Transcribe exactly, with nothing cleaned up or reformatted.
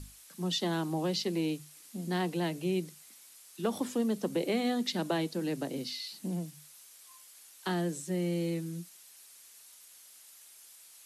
כמו שהמורה שלי נהג להגיד, לא חופרים את הבאר כשהבית עולה באש. אז